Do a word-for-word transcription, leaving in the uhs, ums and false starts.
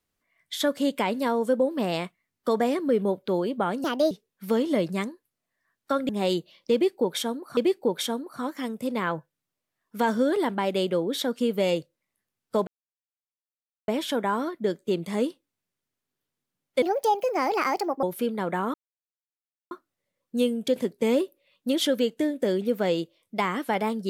Sau khi cãi nhau với bố mẹ, cậu bé mười một tuổi bỏ nhà đi với lời nhắn: con đi ngày để biết cuộc sống để biết cuộc sống khó khăn thế nào, và hứa làm bài đầy đủ sau khi về. Cậu bé sau đó được tìm thấy. Tình huống trên cứ ngỡ là ở trong một bộ phim nào đó. Nhưng trên thực tế, những sự việc tương tự như vậy đã và đang